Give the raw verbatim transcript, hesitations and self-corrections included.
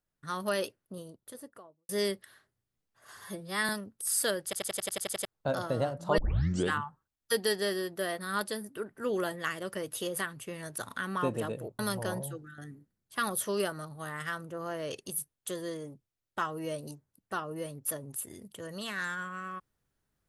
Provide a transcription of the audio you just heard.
然后会你就是狗不是很像社交，呃，很像超人，对对对对对，然后就是路人来都可以贴上去那种，啊猫对对对，比较不，他们跟哦，主人，像我出远门回来，他们就会一直就是抱怨一抱怨一阵子，就会喵。